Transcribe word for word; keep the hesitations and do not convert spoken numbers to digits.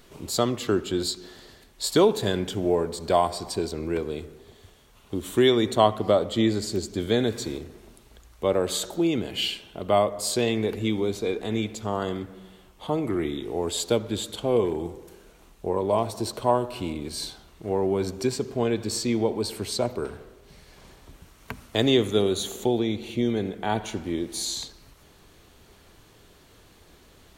And some churches still tend towards Docetism, really, who freely talk about Jesus' divinity, but are squeamish about saying that he was at any time hungry or stubbed his toe or lost his car keys or was disappointed to see what was for supper. Any of those fully human attributes